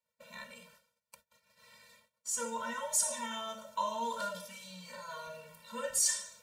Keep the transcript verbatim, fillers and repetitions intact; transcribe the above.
handy. So I also have all of the um, hoods